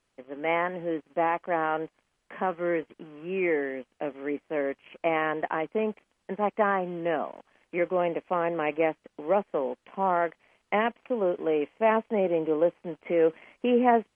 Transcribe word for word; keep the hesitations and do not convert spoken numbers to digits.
is a man whose background covers years of research, and I think, in fact, I know you're going to find my guest, Russell Targ, absolutely fascinating to listen to. He has